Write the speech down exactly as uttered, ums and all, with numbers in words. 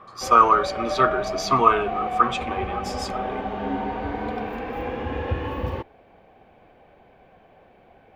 Settlers and deserters assimilated in the French-Canadian society.